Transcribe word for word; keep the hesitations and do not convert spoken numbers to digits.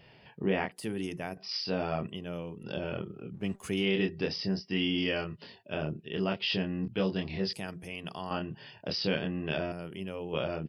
reactivity that's uh, you know uh, been created since the um, uh, election, building his campaign on a certain uh, you know uh,